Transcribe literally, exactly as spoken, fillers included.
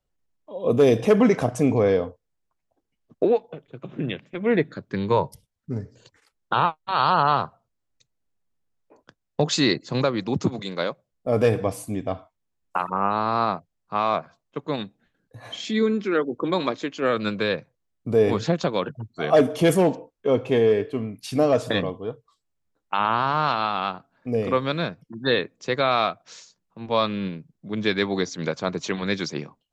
어, 네, 태블릿 같은 거예요. 오, 잠깐만요. 태블릿 같은 거. 네. 아, 아, 아. 아. 혹시 정답이 노트북인가요? 아, 네, 맞습니다. 아, 아, 조금 쉬운 줄 알고 금방 맞힐 줄 알았는데, 오, 네. 살짝 어려웠어요. 아, 계속 이렇게 좀 네. 지나가시더라고요. 아, 아, 아. 네. 그러면은 이제 제가 한번 문제 내보겠습니다. 저한테 질문해 주세요.